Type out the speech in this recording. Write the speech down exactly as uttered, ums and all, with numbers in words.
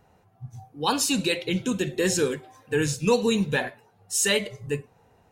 "Once you get into the desert, there is no going back," said the